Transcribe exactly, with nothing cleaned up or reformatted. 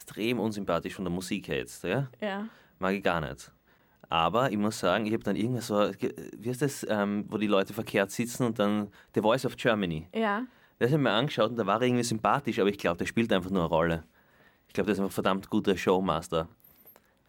extrem unsympathisch von der Musik her jetzt. Ja? Ja. Mag ich gar nicht. Aber ich muss sagen, ich habe dann irgendwas so, wie heißt das, ähm, wo die Leute verkehrt sitzen und dann The Voice of Germany. Ja. Das habe ich mir angeschaut und da war er irgendwie sympathisch, aber ich glaube, der spielt einfach nur eine Rolle. Ich glaube, der ist einfach ein verdammt guter Showmaster.